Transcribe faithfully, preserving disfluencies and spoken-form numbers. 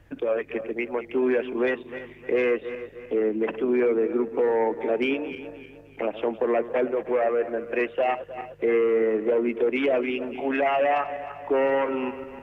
Toda vez que este mismo estudio a su vez es el estudio del grupo Clarín, razón por la cual no puede haber una empresa eh, de auditoría vinculada con